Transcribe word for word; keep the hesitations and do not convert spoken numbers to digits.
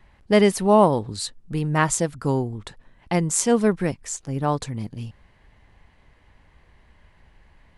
Let its walls be massive gold and silver bricks laid alternately.